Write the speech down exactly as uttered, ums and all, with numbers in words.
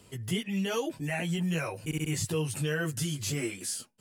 You didn't know? Now you know. It's those Nerve D Js.